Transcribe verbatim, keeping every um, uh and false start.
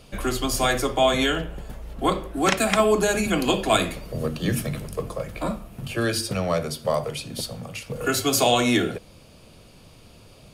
Christmas lights up all year? What what the hell would that even look like? Well, what do you think it would look like? Huh? I'm curious to know why this bothers you so much, Larry. Christmas all year.